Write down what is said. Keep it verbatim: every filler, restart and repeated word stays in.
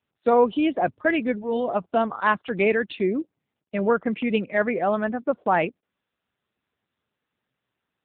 So he's a pretty good rule of thumb astrogator too, and we're computing every element of the flight.